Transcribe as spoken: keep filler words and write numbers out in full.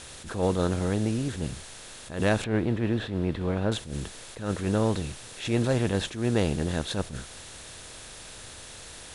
He called on her in the evening, and after introducing me to her husband, Count Rinaldi, she invited us to remain and have supper.